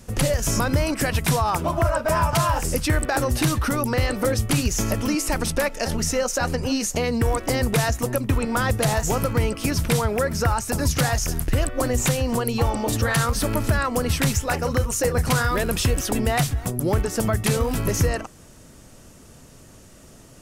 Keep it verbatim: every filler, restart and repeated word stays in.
Piss, my main tragic flaw. But what about us? It's your battle too, crew, man versus beast. At least have respect as we sail south and east and north and west. Look, I'm doing my best. While the rain keeps pouring, we're exhausted and stressed. Pimp when insane, when he almost drowns. So profound when he shrieks like a little sailor clown. Random ships we met warned us of our doom. They said